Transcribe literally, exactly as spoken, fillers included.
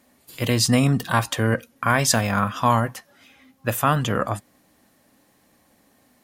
It is named after Isaiah Hart, the founder of